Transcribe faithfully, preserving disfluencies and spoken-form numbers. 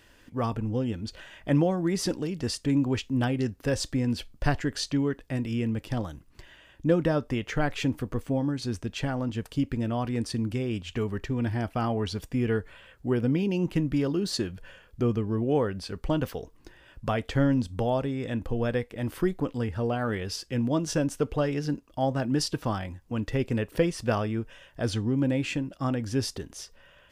Robin Williams, and more recently distinguished knighted thespians Patrick Stewart and Ian McKellen. No doubt the attraction for performers is the challenge of keeping an audience engaged over two and a half hours of theater where the meaning can be elusive, though the rewards are plentiful. By turns bawdy and poetic and frequently hilarious, in one sense the play isn't all that mystifying when taken at face value as a rumination on existence.